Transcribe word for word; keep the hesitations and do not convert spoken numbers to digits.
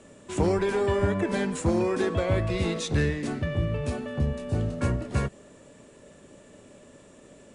forty to work and then forty back each day.